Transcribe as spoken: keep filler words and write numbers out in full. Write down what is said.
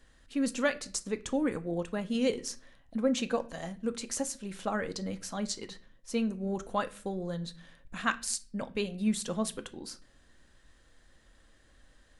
She was directed to the Victoria ward where he is, and when she got there, looked excessively flurried and excited, seeing the ward quite full and perhaps not being used to hospitals.